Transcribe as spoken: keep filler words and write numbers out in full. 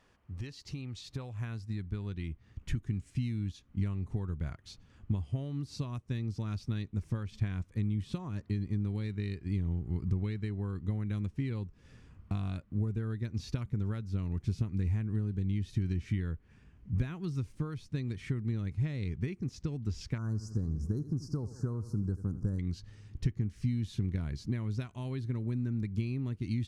this team still has the ability to confuse young quarterbacks. Mahomes saw things last night in the first half, and you saw it in, in the way they, you know, the way they were going down the field, uh, where they were getting stuck in the red zone, which is something they hadn't really been used to this year. That was the first thing that showed me, like, hey, they can still disguise things. They can still show some different things to confuse some guys. Now, is that always going to win them the game like it used